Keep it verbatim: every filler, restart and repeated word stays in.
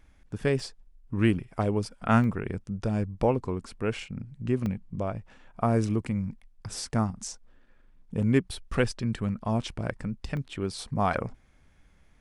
The face, really, I was angry at the diabolical expression given it by eyes looking askance, and lips pressed into an arch by a contemptuous smile.